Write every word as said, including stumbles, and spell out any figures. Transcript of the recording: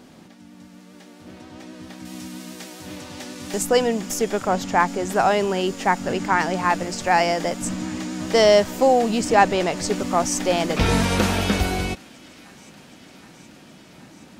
The Sleeman Supercross track is the only track that we currently have in Australia that's the full U C I B M X Supercross standard.